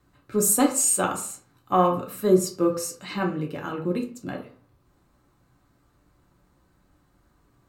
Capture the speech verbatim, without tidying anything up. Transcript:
processas av Facebooks hemliga algoritmer.